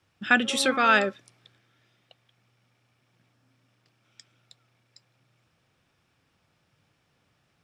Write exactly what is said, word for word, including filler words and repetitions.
How did you survive?